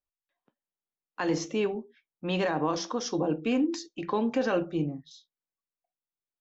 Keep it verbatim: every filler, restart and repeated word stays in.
A l'estiu migra a boscos subalpins i conques alpines.